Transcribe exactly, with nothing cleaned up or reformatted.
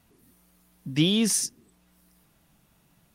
these